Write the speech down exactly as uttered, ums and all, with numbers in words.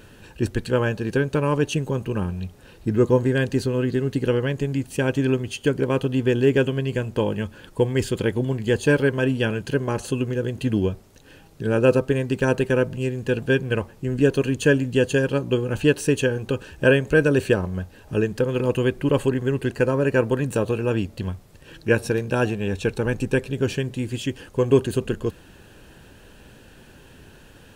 rispettivamente di trentanove e cinquantuno anni. I due conviventi sono ritenuti gravemente indiziati dell'omicidio aggravato di Vellega Domenico Antonio, commesso tra i comuni di Acerra e Marigliano il tre marzo duemilaventidue. Nella data appena indicata i carabinieri intervennero in via Torricelli di Acerra, dove una Fiat seicento era in preda alle fiamme. All'interno dell'autovettura fu rinvenuto il cadavere carbonizzato della vittima. Grazie alle indagini e agli accertamenti tecnico-scientifici condotti sotto il controllo